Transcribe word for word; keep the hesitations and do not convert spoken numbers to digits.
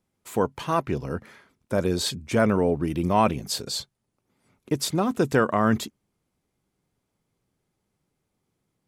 for popular, that is, general reading audiences. It's not that there aren't